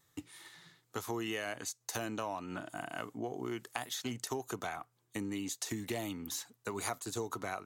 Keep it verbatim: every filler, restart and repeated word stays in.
before we uh, turned on, uh, what we would actually talk about in these two games that we have to talk about